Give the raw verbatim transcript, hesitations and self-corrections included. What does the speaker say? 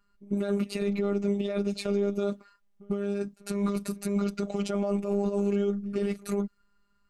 Ben bir kere gördüm, bir yerde çalıyordu. Böyle tıngırtı tıngırtı kocaman davula vuruyor bir elektro.